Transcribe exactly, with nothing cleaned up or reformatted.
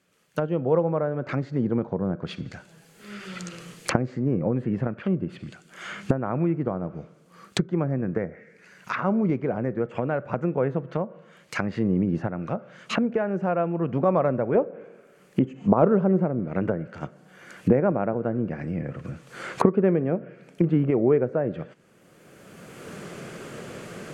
나중에 뭐라고 말하냐면 당신의 이름을 거론할 것입니다. 당신이 어느새 이 사람 편이 돼 있습니다. 난 아무 얘기도 안 하고 듣기만 했는데 아무 얘기를 안 해도요. 전화를 받은 거에서부터 당신이 이미 이 사람과 함께하는 사람으로 누가 말한다고요? 이 말을 하는 사람이 말한다니까. 내가 말하고 다니는 게 아니에요, 여러분. 그렇게 되면요. 이제 이게 오해가 쌓이죠.